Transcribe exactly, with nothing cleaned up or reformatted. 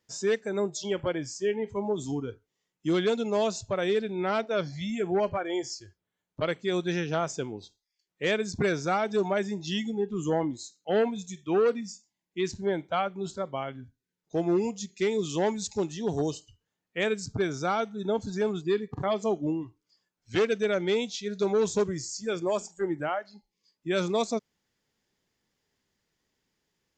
seca não tinha parecer nem formosura, e olhando nós para ele, nada havia boa aparência, para que o desejássemos. Era desprezado e o mais indigno entre os homens, homens de dores e experimentado nos trabalhos, como um de quem os homens escondiam o rosto. Era desprezado e não fizemos dele causa algum. Verdadeiramente, ele tomou sobre si as nossas enfermidades e as nossas